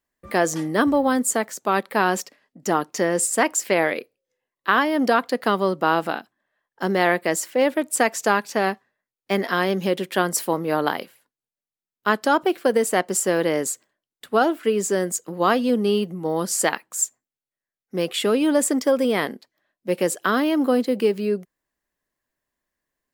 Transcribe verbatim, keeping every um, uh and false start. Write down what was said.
America's number one sex podcast, Doctor Sex Fairy. I am Doctor Kanwal Bawa, America's favorite sex doctor, and I am here to transform your life. Our topic for this episode is twelve reasons why you need more sex. Make sure you listen till the end, because I am going to give you